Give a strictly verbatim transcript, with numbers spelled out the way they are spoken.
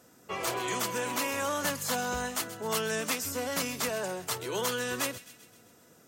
You beg me all the time, won't let me say yeah. You won't let me